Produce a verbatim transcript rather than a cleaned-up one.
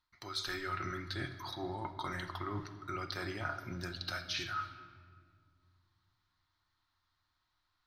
Posteriormente jugó con el Club Lotería del Táchira.